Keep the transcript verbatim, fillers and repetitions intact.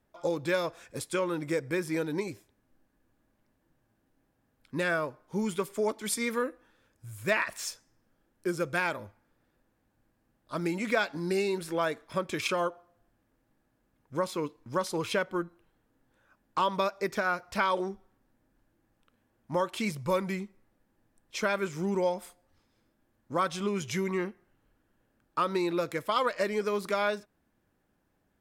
Odell and Sterling to get busy underneath. Now, who's the fourth receiver? That is a battle. I mean, you got names like Hunter Sharp, Russell Russell Shepard, Amba Ita-Tau, Marquise Bundy, Travis Rudolph, Roger Lewis Junior I mean, look, if I were any of those guys,